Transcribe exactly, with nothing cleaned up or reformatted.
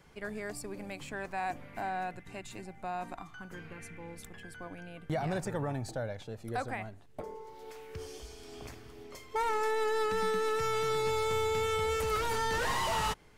here so we can make sure that uh, the pitch is above one hundred decibels, which is what we need. Yeah, I'm yeah. gonna take a running start actually, if you guys okay. don't mind.